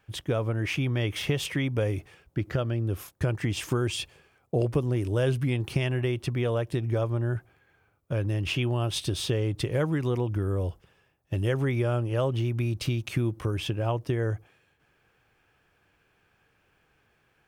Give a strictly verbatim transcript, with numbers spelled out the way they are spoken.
governor. She makes history by becoming the country's first openly lesbian candidate to be elected governor. And then she wants to say to every little girl and every young L G B T Q person out there,